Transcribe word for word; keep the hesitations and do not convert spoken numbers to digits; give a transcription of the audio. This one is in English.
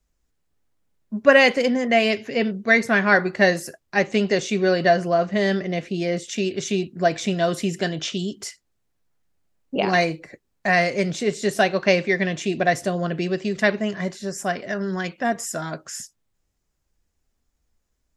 But at the end of the day, it, it breaks my heart because I think that she really does love him. And if he is cheat, she like, she knows he's going to cheat. Yeah. Like, uh, and she, it's just like, okay, if you're going to cheat, but I still want to be with you type of thing. I just like, I'm like, that sucks.